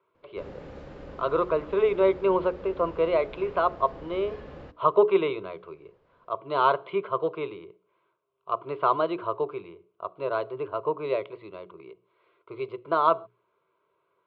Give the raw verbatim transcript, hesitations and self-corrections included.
किया। अगर वो कल्चरली यूनाइट नहीं हो सकते तो हम कह रहे हैं एटलीस्ट आप अपने हकों के लिए यूनाइट होइए, अपने आर्थिक हकों के लिए, अपने सामाजिक हकों के लिए, अपने राजनीतिक हकों के लिए एटलीस्ट यूनाइट होइए। क्योंकि जितना आप